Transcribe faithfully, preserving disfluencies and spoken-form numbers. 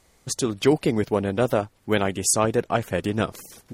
Still joking with one another when I decided I've had enough.